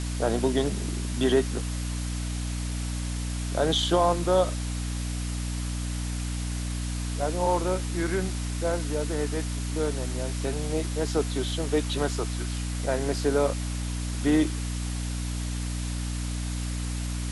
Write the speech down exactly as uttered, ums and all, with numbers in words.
Yani bugün bir reklam. Yani şu anda yani orada üründen ziyade hedef kitle önemli. Yani senin ne, ne satıyorsun ve kime satıyorsun? Yani mesela bir